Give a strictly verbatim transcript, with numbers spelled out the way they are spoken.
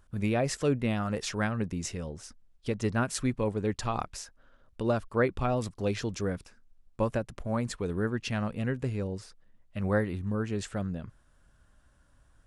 When the ice flowed down, it surrounded these hills, yet did not sweep over their tops, but left great piles of glacial drift, both at the points where the river channel entered the hills and where it emerges from them.